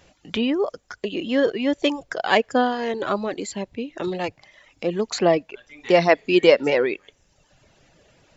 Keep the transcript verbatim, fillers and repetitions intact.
Do you you you, you think Aika and Ahmad is happy? I mean, like, it looks like they're happy they're married.